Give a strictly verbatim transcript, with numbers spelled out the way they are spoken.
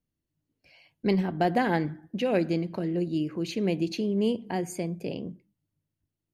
Minħabba dan Jordan ikollu jieħu xi mediċini għal sentejn.